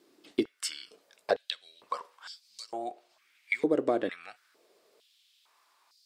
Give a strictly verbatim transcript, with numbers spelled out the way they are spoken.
itti adda ba'uu baru. Baruu yoo barbaadan immoo